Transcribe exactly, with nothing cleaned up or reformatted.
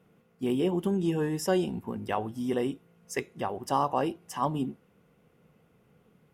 爺爺好鐘意去西營盤油義里食油炸鬼炒麵